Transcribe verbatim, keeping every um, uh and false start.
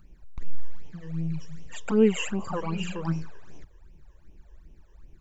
что еще хорошего